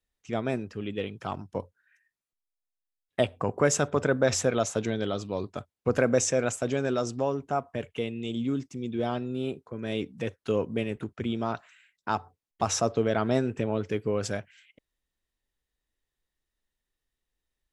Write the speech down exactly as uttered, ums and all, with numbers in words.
attivamente un leader in campo. Ecco, questa potrebbe essere la stagione della svolta. Potrebbe essere la stagione della svolta perché negli ultimi due anni, come hai detto bene tu prima, ha passato veramente molte cose.